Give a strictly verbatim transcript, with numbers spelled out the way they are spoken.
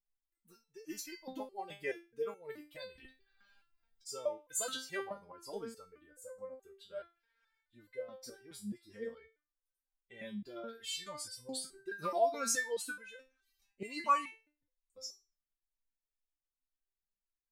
these people don't want to get, they don't want to get Kennedy. So, it's not just him, by the way, it's all these dumb idiots that went up there today. You've got, uh, here's Nikki Haley. And, uh, she's gonna say some real stupid, they're all gonna say real stupid shit. Anybody, listen.